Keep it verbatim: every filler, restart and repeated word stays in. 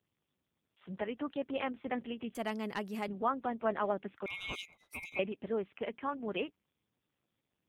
Sementara itu, K P M sedang teliti cadangan agihan wang bantuan awal persekolahan. Edit terus ke akaun murid.